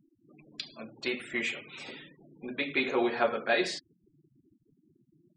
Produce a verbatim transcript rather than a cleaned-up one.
a deep fusion. In the big beaker we have a base,